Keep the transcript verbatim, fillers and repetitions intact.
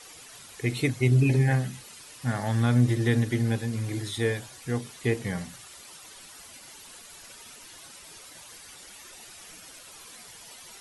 Peki dillerinin ha, onların dillerini bilmeden İngilizce yok yetmiyor mu?